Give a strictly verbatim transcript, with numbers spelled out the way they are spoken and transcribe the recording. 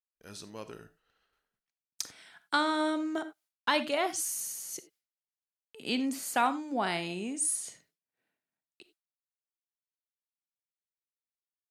as a mother? Um, I guess in some ways